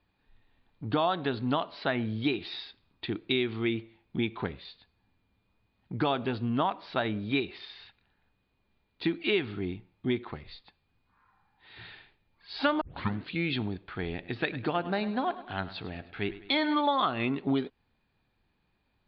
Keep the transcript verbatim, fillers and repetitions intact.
God does not say yes to every request. God does not say yes to every request. Some confusion with prayer is that God may not answer our prayer in line with